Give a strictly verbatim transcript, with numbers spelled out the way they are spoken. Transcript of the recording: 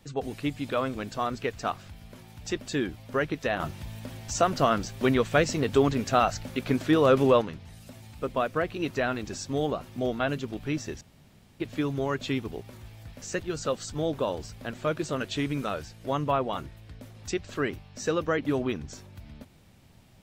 is what will keep you going when times get tough. Tip two. Break it down. Sometimes, when you're facing a daunting task, it can feel overwhelming. But by breaking it down into smaller, more manageable pieces, it can feel more achievable. Set yourself small goals, and focus on achieving those, one by one. Tip three. Celebrate your wins.